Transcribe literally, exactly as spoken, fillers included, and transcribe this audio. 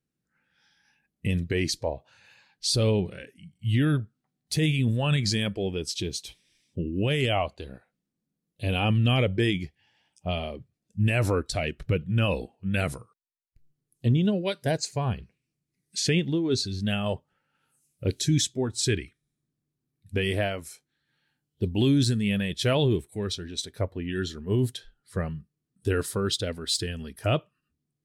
in baseball. So you're taking one example that's just way out there. And I'm not a big uh, never type, but no, never. And you know what? That's fine. Saint Louis is now a two-sport city. They have the Blues in the N H L, who, of course, are just a couple of years removed from their first ever Stanley Cup.